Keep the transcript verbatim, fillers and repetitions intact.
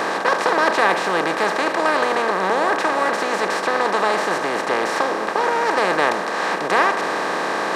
Not so much, actually, because people are leaning more towards these external devices these days. So what are they then? D A C